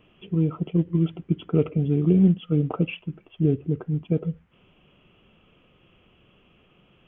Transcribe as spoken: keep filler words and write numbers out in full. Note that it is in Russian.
Я хотел бы выступить с кратким заявлением в своем качестве Председателя Комитета.